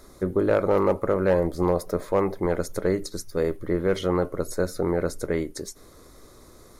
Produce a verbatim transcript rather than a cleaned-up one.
Регулярно направляем взносы в Фонд миростроительства и привержены процессу миростроительства.